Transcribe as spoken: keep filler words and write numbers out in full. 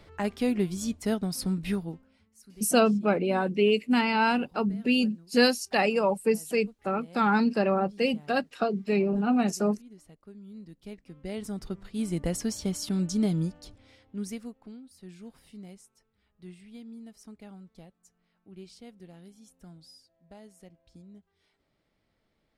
accueille le visiteur dans son bureau. सब बढ़िया देखना यार, अभी जस्ट आई ऑफिस से, इतना काम करवाते इतना थक गई हूँ ना मैं तो। de sa commune, de quelques belles entreprises et d'associations dynamiques, nous évoquons ce jour funeste de juillet mille neuf cent quarante-quatre où les chefs de la résistance bases alpines